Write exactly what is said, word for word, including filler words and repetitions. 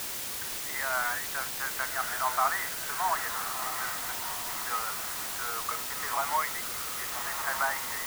Et euh, tu as bien fait d'en parler, justement, il y a ce souci de, de, de, comme c'était vraiment une équipe qui descendait très bas et qui